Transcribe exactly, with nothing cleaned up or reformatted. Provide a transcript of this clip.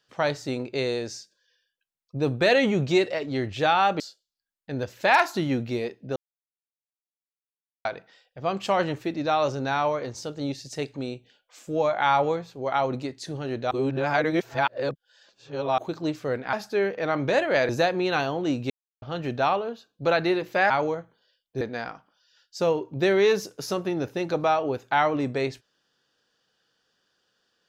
pricing is the better you get at your job and the faster you get, the if I'm charging fifty dollars an hour and something used to take me four hours where I would get two hundred dollars quickly for an hour and I'm better at it, does that mean I only get one hundred dollars? But I did it fast hour, did it now. So there is something to think about with hourly based